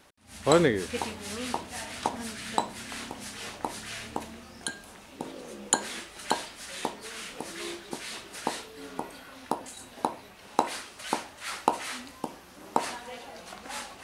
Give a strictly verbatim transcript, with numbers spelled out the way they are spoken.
হয় নেকি